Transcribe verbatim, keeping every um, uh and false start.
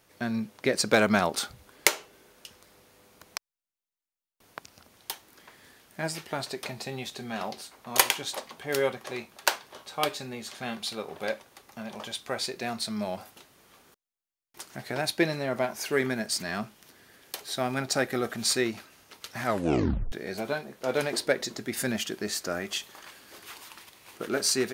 and gets a better melt. As the plastic continues to melt, I'll just periodically tighten these clamps a little bit and it will just press it down some more. Okay, that's been in there about three minutes now, so I'm going to take a look and see how warm it is. I don't, I don't expect it to be finished at this stage, but let's see if it